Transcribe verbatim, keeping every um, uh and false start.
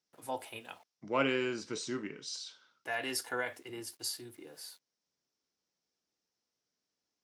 volcano. What is Vesuvius? That is correct. It is Vesuvius.